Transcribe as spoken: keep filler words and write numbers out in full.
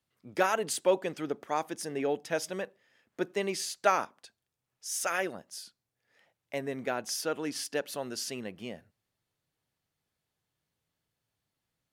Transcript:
God had spoken through the prophets in the Old Testament, but then he stopped. Silence. And then God subtly steps on the scene again.